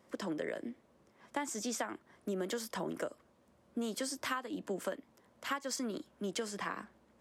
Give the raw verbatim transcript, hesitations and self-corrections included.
不同的人，但实际上你们就是同一个，你就是他的一部分，他就是你，你就是他。